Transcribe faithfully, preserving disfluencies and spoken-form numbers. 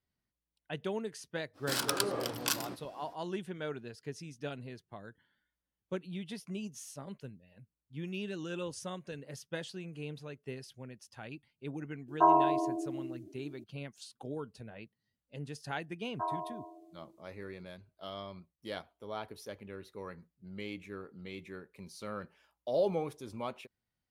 I don't expect Greg to score a whole lot, so I'll, I'll leave him out of this because he's done his part. But you just need something, man. You need a little something, especially in games like this when it's tight. It would have been really nice had someone like David Kampf scored tonight and just tied the game two two. No, I hear you, man. Um, yeah, the lack of secondary scoring, major, major concern. Almost as much